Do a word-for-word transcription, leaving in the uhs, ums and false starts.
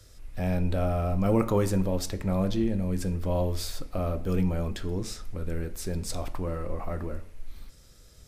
And uh, my work always involves technology and always involves uh, building my own tools, whether it's in software or hardware.